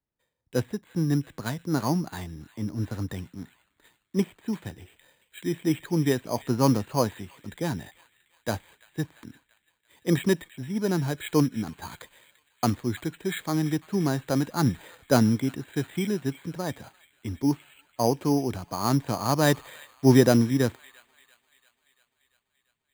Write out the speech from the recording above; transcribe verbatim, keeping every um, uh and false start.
Das Sitzen nimmt breiten Raum ein in unserem Denken. Nicht zufällig. Schließlich tun wir es auch besonders häufig und gerne. Das Sitzen. Im Schnitt siebeneinhalb Stunden am Tag. Am Frühstückstisch fangen wir zumeist damit an. Dann geht es für viele sitzend weiter. Im Bus, Auto oder Bahn zur Arbeit, wo wir dann wieder